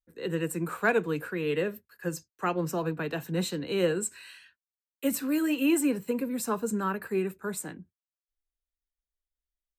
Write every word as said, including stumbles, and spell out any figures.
that it's incredibly creative, because problem solving by definition is, it's really easy to think of yourself as not a creative person.